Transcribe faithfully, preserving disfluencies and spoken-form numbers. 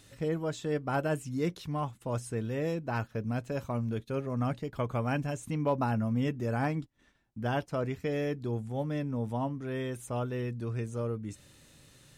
خیر باشه. بعد از یک ماه فاصله در خدمت خانم دکتر روناک کاکاوند هستیم با برنامه درنگ در تاریخ دوم نوامبر سال دو هزار و بیست.